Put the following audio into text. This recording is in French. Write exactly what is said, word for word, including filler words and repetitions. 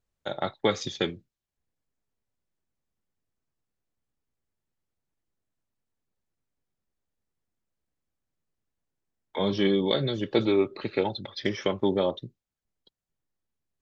À, à quoi assez faible? Oh, je, ouais, non, j'ai pas de préférence en particulier, je suis un peu ouvert à tout.